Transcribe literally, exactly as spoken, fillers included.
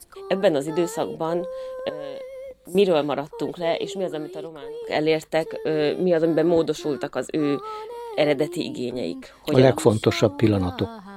Ebben az időszakban miről maradtunk le, és mi az, amit a románok elértek, mi az, amiben módosultak az ő eredeti igényeik. Hogyan a legfontosabb pillanatok.